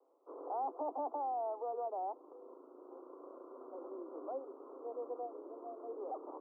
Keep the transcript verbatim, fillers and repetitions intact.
vừa luôn hả? Mấy, mấy, mấy, mấy, mấy, mấy, mấy, mấy, mấy,